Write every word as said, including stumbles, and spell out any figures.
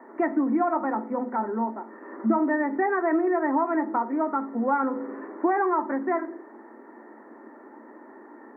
que surgió la Operación Carlota, donde decenas de miles de jóvenes patriotas cubanos fueron a ofrecer